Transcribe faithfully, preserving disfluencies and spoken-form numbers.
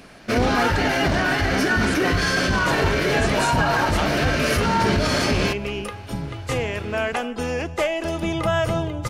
All my தேர் நடந்து தெருவில் வரும்